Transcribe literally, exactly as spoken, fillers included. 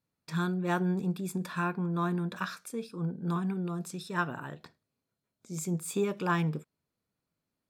Eltern werden in diesen Tagen neunundachtzig und neunundneunzig Jahre alt. Sie sind sehr klein geworden.